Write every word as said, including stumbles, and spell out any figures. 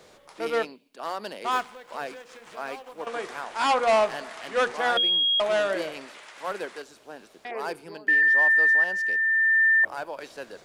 being dominated by, by corporate power. Out of and, and your driving human beings, part of their business plan is to drive human beings off those landscapes. I've always said this.